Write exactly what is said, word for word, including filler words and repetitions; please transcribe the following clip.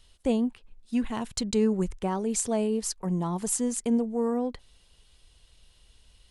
think you have to do with galley slaves or novices in the world?